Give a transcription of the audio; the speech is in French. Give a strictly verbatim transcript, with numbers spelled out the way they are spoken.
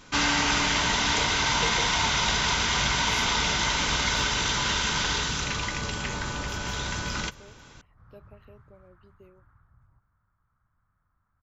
D'apparaître dans la vidéo.